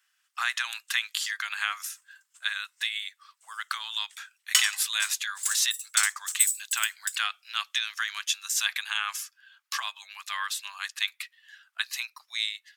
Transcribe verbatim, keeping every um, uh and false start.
I don't think you're going to have uh, the we're a goal up against Leicester, we're sitting back, we're keeping it tight, and we're not, not doing very much in the second half problem with Arsenal. I think I think we